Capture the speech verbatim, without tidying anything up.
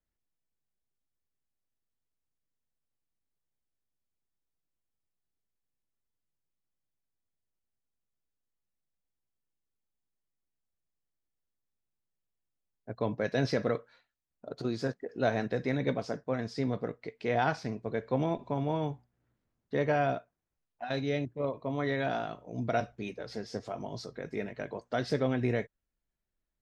La competencia, pero tú dices que la gente tiene que pasar por encima, pero ¿qué, qué hacen? Porque ¿cómo, cómo llega alguien, co- cómo llega un Brad Pitt a hacerse famoso que tiene que acostarse con el director?